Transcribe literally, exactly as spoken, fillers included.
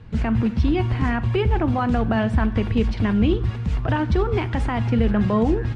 កម្ពុជាថាពានរង្វាន់ Nobel សន្តិភាពឆ្នាំនេះផ្ដល់ជូនអ្នកកាសែតជាលើកដំបូង